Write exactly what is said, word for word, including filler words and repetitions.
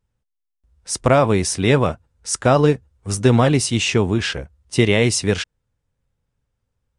Справа и слева скалы вздымались еще выше, теряясь в вершинах.